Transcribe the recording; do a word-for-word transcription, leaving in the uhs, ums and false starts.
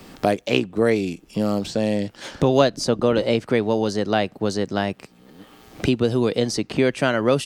like eighth grade. You know what I'm saying? But what? So go to eighth grade. What was it like? Was it like people who were insecure trying to roast